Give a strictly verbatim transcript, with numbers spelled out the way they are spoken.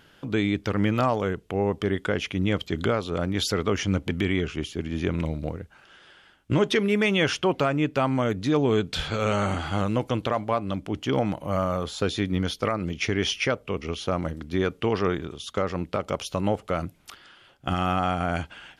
Да и терминалы по перекачке нефти, газа, они сосредоточены на побережье Средиземного моря. Но, тем не менее, что-то они там делают, но контрабандным путем с соседними странами, через Чад тот же самый, где тоже, скажем так, обстановка